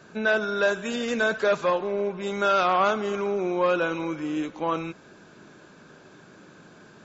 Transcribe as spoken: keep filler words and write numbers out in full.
الذين كفروا بما عملوا ولنذيقن